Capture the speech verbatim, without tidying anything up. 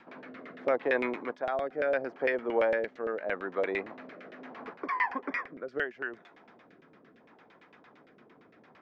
Fucking Metallica has paved the way for everybody. That's very true.